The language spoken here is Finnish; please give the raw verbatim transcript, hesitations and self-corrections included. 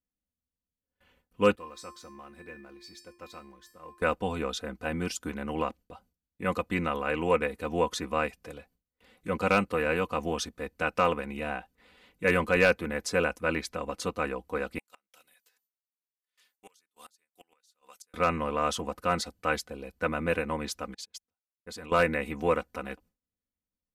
Loitolla Saksanmaan hedelmällisistä tasangoista aukeaa pohjoiseen päin myrskyinen ulappa, jonka pinnalla ei luode eikä vuoksi vaihtele, jonka rantoja joka vuosi peittää talven jää, ja jonka jäätyneet selät välistä ovat sotajoukkojakin kantaneet. Vuosituhansien kuluessa ovat sen rannoilla asuvat kansat taistelleet tämän meren omistamisesta, ja sen laineihin vuodattaneet